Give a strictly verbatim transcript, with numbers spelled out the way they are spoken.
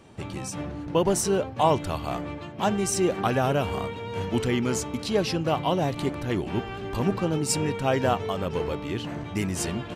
Babası Altaha, annesi Alara Han. Bu tayımız iki yaşında al erkek tay olup Pamuk Hanım isimli tayla ana baba bir, Deniz'in